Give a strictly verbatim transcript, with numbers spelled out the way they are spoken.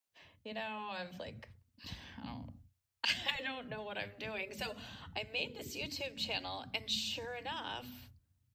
you know, I've like, I don't, I don't know what I'm doing. So I made this YouTube channel, and sure enough,